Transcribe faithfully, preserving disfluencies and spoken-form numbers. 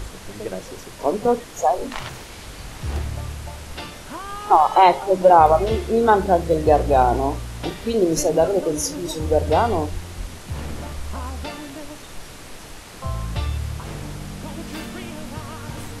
Grazie. Quanto sei? No, ecco, brava, mi, mi manca anche il gargano. E quindi mi sai dare dei consigli sul gargano?